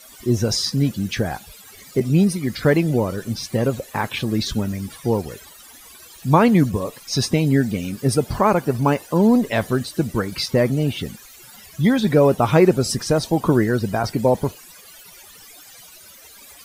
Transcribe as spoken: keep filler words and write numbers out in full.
is a sneaky trap. It means that you're treading water instead of actually swimming forward. My new book, Sustain Your Game, is a product of my own efforts to break stagnation. Years ago, at the height of a successful career as a basketball professional,